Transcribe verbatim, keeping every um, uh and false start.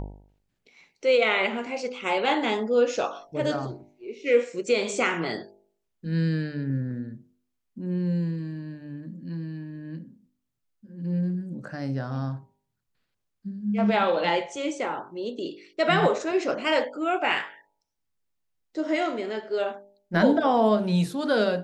对呀，然后他是台湾男歌手，他的祖我知道。籍是福建厦门。嗯嗯嗯嗯，我看一下啊。要不要嗯我来揭晓谜底？要不然我嗯，说一首他的歌吧，就很有名的歌。难后道你说的